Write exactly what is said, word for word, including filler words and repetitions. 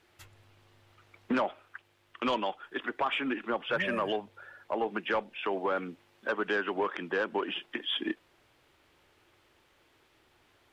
No, no, no. It's my passion. It's my obsession. Yeah. I love, I love my job. So um, every day is a working day. But it's, it's. It,